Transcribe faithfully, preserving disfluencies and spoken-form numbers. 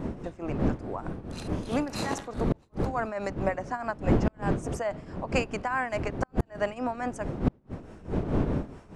në fillim të tua. Fillimet flas për të konfrontuar me me rrethanat, me gjërat, sepse, okay, kitarën e ke tënden edhe në një moment sa